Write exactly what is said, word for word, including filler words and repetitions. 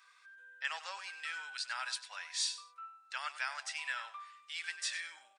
And although he knew it was not his place, Don Valentino, even to